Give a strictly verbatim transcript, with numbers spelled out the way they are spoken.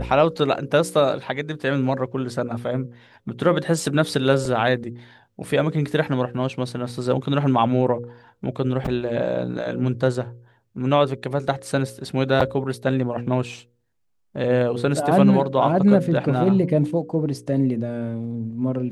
حلاوته، لا انت يا اسطى الحاجات دي بتتعمل مره كل سنه، فاهم؟ بتروح بتحس بنفس اللذه عادي. وفي اماكن كتير احنا ما رحناش، مثلا يا اسطى زي ممكن نروح المعموره، ممكن نروح ال- ال- المنتزه، بنقعد في الكافيه تحت سان است- اسمه ايه ده، كوبري ستانلي، ما رحناش. آه وسان ستيفانو قعدنا برضو قعدنا في اعتقد الكافيه احنا. اللي كان فوق كوبري ستانلي ده المرة